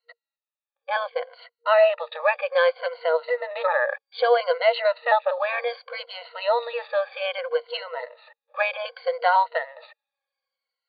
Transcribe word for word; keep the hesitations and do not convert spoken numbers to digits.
Elephants are able to recognize themselves in the mirror, showing a measure of self-awareness previously only associated with humans. Great apes and dolphins